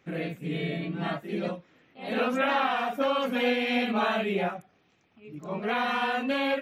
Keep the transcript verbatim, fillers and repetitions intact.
recién nacido en los brazos de María, y con grande